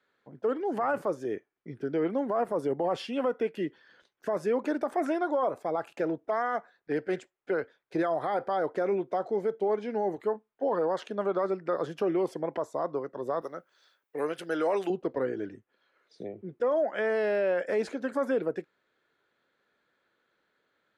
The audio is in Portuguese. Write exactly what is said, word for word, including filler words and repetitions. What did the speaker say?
Então ele não vai fazer, entendeu? Ele não vai fazer. O Borrachinha vai ter que fazer o que ele tá fazendo agora. Falar que quer lutar, de repente criar um hype, ah, eu quero lutar com o Vettori de novo. Que eu, porra, eu acho que na verdade a gente olhou semana passada, ou retrasada, né? Provavelmente a melhor luta pra ele ali. Sim. Então, é, é isso que ele tem que fazer. Ele vai ter que